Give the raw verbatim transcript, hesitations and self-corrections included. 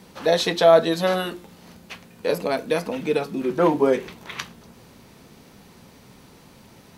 that shit y'all just heard, that's gonna that's gonna get us through the door, but